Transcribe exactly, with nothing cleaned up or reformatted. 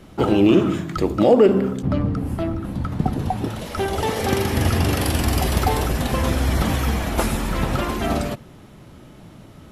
Yang ini truk modern.